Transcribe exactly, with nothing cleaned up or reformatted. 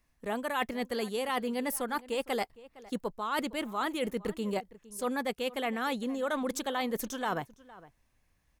ரங்கராட்டினத்துல ஏறாதீங்கன்னு சொன்னா கேக்கல. இப்ப பாதி பேர் வாந்தி எடுத்துட்டு இருக்கீங்க. சொன்னத கேக்கலனா இன்னியோட முடிச்சுக்கலாம் இந்த சுற்றுலாவ.